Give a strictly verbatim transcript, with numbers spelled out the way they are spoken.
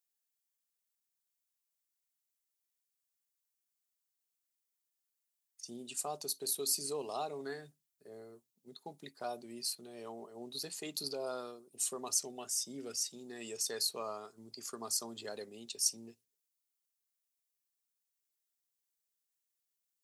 Sim, de fato, as pessoas se isolaram, né, é muito complicado isso, né, é um é um dos efeitos da informação massiva, assim, né, e acesso a muita informação diariamente, assim, né.